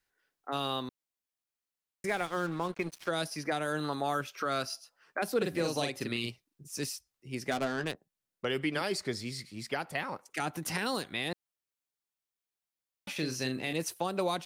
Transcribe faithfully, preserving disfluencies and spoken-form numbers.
Um, he's got to earn Monken's trust. He's got to earn Lamar's trust. That's what it feels like to me. It's just he's got to earn it. But it'd be nice because he's he's got talent. Got the talent, man. And and it's fun to watch